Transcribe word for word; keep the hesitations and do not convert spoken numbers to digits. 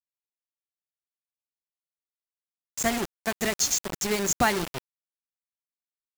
салют как дрочить чтобы тебя не спалили?